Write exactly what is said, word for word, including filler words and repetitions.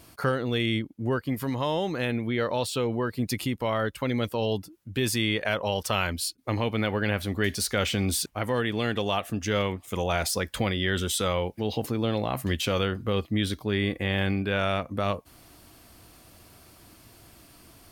currently working from home, and we are also working to keep our twenty-month-old busy at all times. I'm hoping that we're going to have some great discussions. I've already learned a lot from Joe for the last like twenty years or so. We'll hopefully learn a lot from each other, both musically and uh, about